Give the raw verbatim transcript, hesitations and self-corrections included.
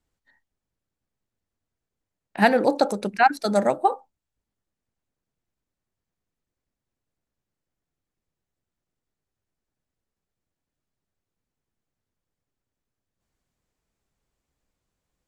هل القطة كنت بتعرف تدربها؟